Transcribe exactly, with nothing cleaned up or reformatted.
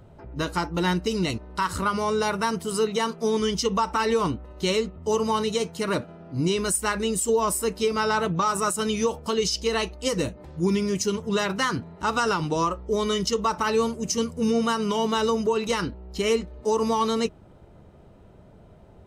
Diqqat bilan tinglang. Qahramonlardan tuzilgan o'ninchi batalyon Kelp o'rmoniga kirib, nemislarning suvosti kemalari bazasini yo'q qilish kerak edi. Buning uchun ulardan avvalambor o'ninchi batalyon uchun umuman noma'lum bo'lgan Kelp o'rmonini